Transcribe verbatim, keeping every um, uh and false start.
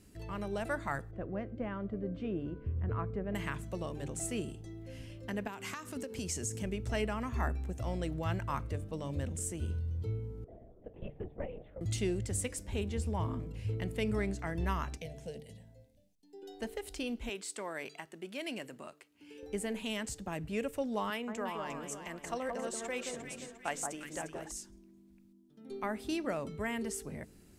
on a lever harp that went down to the G, an octave and a half below middle C. And about half of the pieces can be played on a harp with only one octave below middle C. The pieces range from two to six pages long, and fingerings are not included. The fifteen page story at the beginning of the book is enhanced by beautiful line drawings and color illustrations by Steve Douglas. Our hero, Brandisweer,